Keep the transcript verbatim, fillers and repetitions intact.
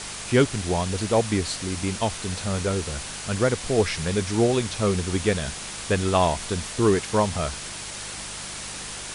She opened one that had obviously been often turned over, and read a portion in the drawling tone of a beginner, then laughed and threw it from her.